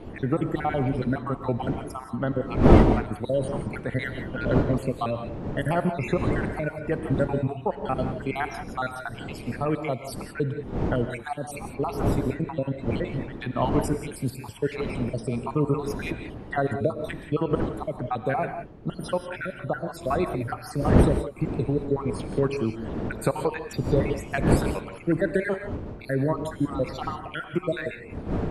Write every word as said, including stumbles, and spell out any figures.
He's a great guy. He's a member of Obama, member of as well, so we get to hang out every once in a while. And have him on the show here to kind of get to know more about the asset class and how he got started. Uh, we had lots of things along the way. We didn't always invest in subscriptions, investing in other real estate. Guys, a little bit to talk about that. And also about his life and how scenarios of people who are going to support you. That's all today's episode. Before we get there, I want to uh, stop everybody.